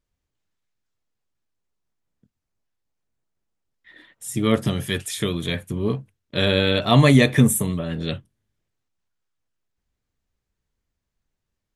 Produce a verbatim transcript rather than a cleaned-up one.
Sigorta müfettişi olacaktı bu. Ee, ama yakınsın bence.